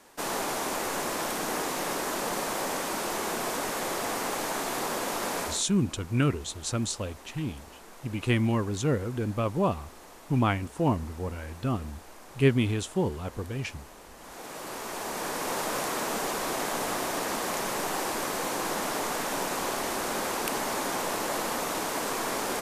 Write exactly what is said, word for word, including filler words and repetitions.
Soon took notice of some slight change. He became more reserved, and Bavois, whom I informed of what I had done, gave me his full approbation.